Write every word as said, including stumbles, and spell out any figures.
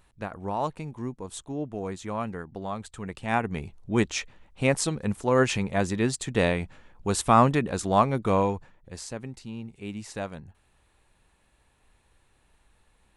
That rollicking group of schoolboys yonder belongs to an academy, which, handsome and flourishing as it is today, was founded as long ago as seventeen eighty-seven.